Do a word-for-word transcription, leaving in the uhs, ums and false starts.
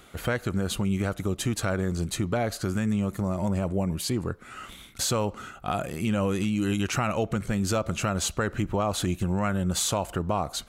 effectiveness when you have to go two tight ends and two backs, because then you can only have one receiver. So, uh, you know, you're trying to open things up and trying to spread people out so you can run in a softer box.